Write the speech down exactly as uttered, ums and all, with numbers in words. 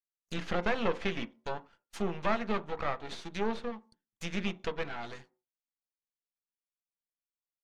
Il fratello Filippo fu un valido avvocato e studioso di diritto penale.